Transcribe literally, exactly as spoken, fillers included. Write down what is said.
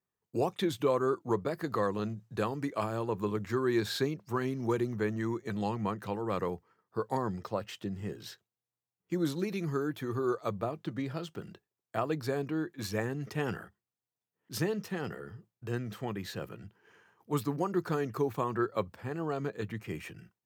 walked his daughter, Rebecca Garland, down the aisle of the luxurious Saint Vrain wedding venue in Longmont, Colorado, her arm clutched in his. He was leading her to her about-to-be husband, Alexander Zan Tanner. Zan Tanner, then twenty-seven, was the wonderkind co-founder of Panorama Education,